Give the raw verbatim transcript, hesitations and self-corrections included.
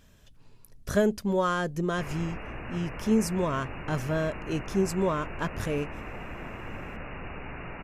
trente mois de ma vie e quinze mois avant et quinze mois après.